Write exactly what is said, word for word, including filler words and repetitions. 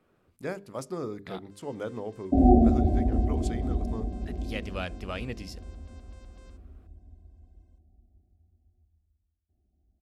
Ja, det var sådan noget klokken ja. to om natten over på, hvad hedder det dengang, Blå Scene eller sådan noget? Ja, det var, det var en af de